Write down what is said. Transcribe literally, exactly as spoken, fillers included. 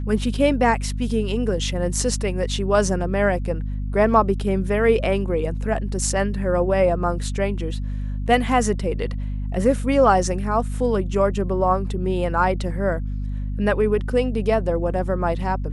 When she came back speaking English and insisting that she was an American, Grandma became very angry and threatened to send her away among strangers, then hesitated, as if realizing how fully Georgia belonged to me and I to her, and that we would cling together whatever might happen.